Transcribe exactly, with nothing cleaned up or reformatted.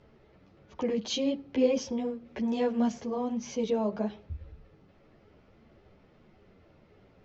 включи песню пневмослон серега